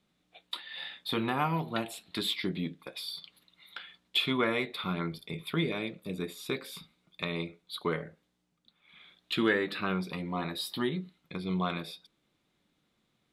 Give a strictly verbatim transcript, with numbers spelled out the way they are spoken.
So now let's distribute this. two a times a three a is a six a squared. two a times a minus three is a minus